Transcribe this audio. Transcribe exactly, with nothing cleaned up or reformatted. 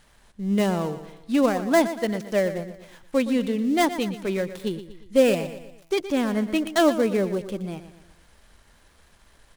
No, you are less than a servant, for you do nothing for your keep. There, sit down and think over your wickedness.